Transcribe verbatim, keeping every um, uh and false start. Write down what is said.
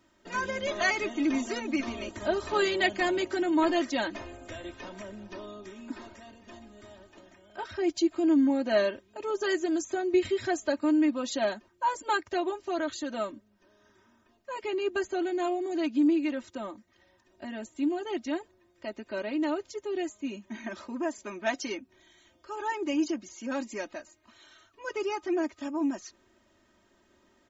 نداری غیر تلویزیون ببینی؟ خو اینه کم میکنم مادر جان. آخه چی کنم مادر؟ روزای زمستان بیخی خستکان میباشه. از مکتبم فارغ شدم. اگه نی به سال نو مادگی میگرفتم. راستی مادر جان؟ که تو کارای نوت چطور هستی؟ خوب هستم بچیم. کارایم ده ایجا بسیار زیاد است. مدیریت مکتبم است.